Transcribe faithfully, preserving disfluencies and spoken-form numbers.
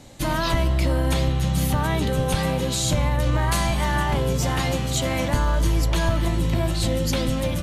If I could find a way to share my eyes, I'd trade all these broken pictures and